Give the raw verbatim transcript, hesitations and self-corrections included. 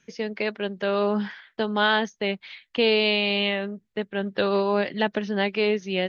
decisión que de pronto tomaste, que de pronto la persona que decías